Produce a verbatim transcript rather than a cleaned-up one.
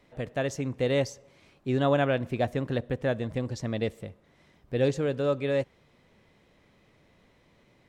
Despertar ese interés y de una buena planificación que les preste la atención que se merece. Pero hoy sobre todo quiero decir